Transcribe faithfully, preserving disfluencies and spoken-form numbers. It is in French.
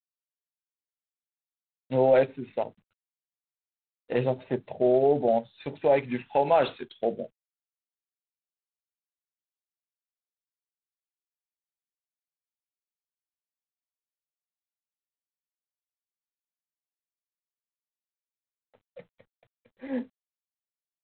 Ouais, c'est ça. Et genre, c'est trop bon. Surtout avec du fromage, c'est trop bon.